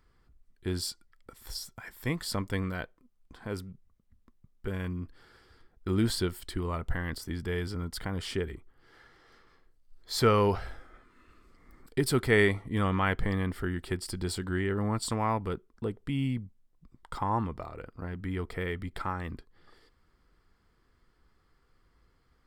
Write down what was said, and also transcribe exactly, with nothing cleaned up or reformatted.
is, I think, something that has been elusive to a lot of parents these days, and it's kind of shitty. So it's okay, you know, in my opinion, for your kids to disagree every once in a while, but like be calm about it, right? Be okay, be kind.